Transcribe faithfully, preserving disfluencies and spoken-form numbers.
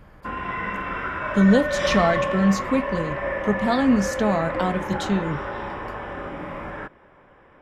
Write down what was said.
The lift charge burns quickly, propelling the star out of the tube.